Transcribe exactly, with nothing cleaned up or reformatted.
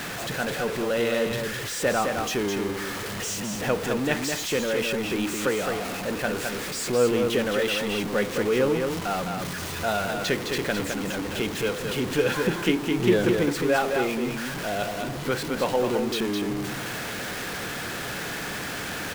to kind of help Laird set up to help the next generation be freer and kind of slowly, generationally break the wheel um, uh, to, to kind of you know keep the keep the keep keep, keep yeah. the peace without being uh, beholden to